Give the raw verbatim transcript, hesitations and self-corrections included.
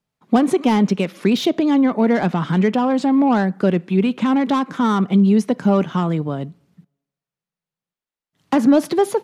Once again, to get free shipping on your order of one hundred dollars or more, go to beauty counter dot com and use the code Hollywood. As most of us have